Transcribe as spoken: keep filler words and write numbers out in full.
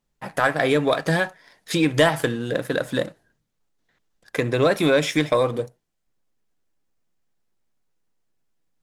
انت عارف ايام وقتها في ابداع في ال... في الافلام. كان دلوقتي مبقاش فيه الحوار ده.